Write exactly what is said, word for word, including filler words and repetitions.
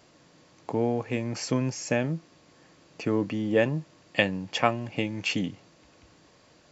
Goh Heng Soon Sam Teo Bee Yen and Chan Heng Chee